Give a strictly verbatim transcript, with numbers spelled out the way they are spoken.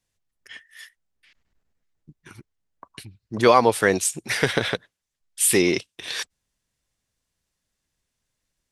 Yo amo Friends. Sí.